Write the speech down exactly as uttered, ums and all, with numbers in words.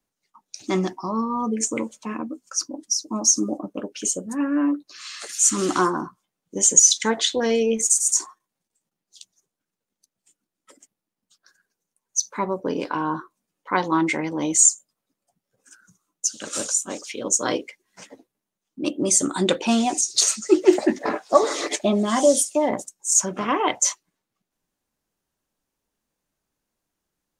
And then all these little fabrics, well, some more, a little piece of that. Some, uh, this is stretch lace. It's probably, uh, probably lingerie lace. That's what it looks like, feels like. Make me some underpants. Oh, and that is it. So that